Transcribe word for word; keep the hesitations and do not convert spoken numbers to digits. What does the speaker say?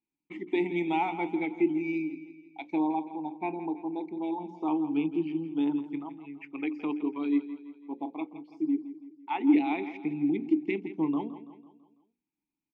que terminar, vai ficar aquele, aquela lacuna, caramba, quando é que vai lançar o Ventos de Inverno, finalmente? Quando é que esse autor vai botar pra frente esse livro? Aliás, tem muito tempo que eu não